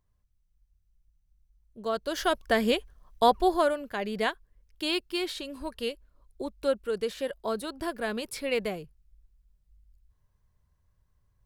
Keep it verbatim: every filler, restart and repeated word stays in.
গত সপ্তাহে অপহরণকারীরা কে কে সিংহকে উত্তরপ্রদেশের অযোধ্যা গ্রামে ছেড়ে দেয়